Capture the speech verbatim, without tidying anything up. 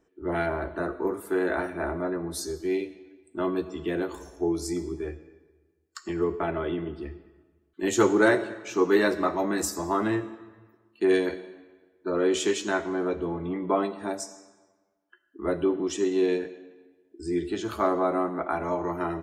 و در عرف اهل عمل موسیقی نام دیگر خوزی بوده. این رو بنایی میگه. نیشابورک شعبه از مقام اصفهانه که دارای شش نغمه و دو نیم بانگ هست و دو گوشه زیرکش خاوران و عراق رو هم